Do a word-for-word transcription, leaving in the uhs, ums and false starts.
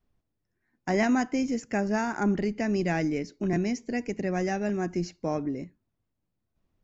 Allà mateix es casà amb Rita Miralles, una mestra que treballava al mateix poble.